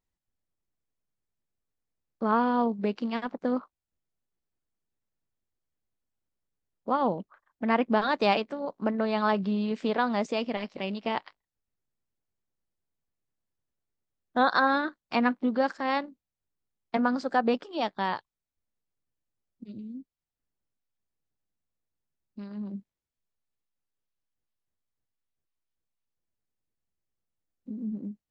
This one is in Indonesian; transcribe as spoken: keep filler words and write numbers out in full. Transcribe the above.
Wow, baking apa tuh? Wow, menarik banget ya. Itu menu yang lagi viral nggak sih akhir-akhir ini, Kak? Heeh, enak juga kan? Emang suka baking ya, Kak? Mm-mm. Mm-mm. Mm-mm.